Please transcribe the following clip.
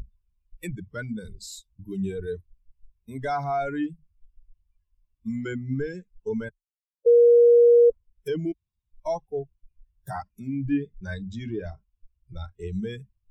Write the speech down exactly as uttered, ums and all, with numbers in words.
Independence gụnyere ngagharị, mmemme omenala, emume ọkụ ka ndị Naịjirịa na-eme